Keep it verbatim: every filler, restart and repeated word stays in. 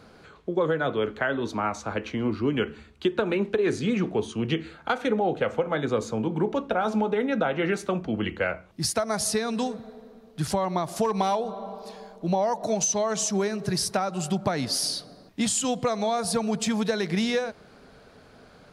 O governador Carlos Massa Ratinho Júnior, que também preside o COSUD, afirmou que a formalização do grupo traz modernidade à gestão pública. Está nascendo, de forma formal, o maior consórcio entre estados do país. Isso para nós é um motivo de alegria.